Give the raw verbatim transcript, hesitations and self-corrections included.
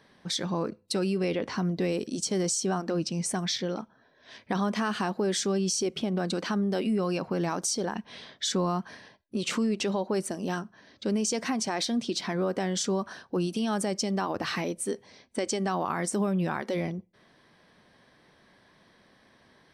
时候，就意味着他们对一切的希望都已经丧失了。然后他还会说一些片段，就他们的狱友也会聊起来，说你出狱之后会怎样，就那些看起来身体孱弱但是说我一定要再见到我的孩子，再见到我儿子或者女儿的人。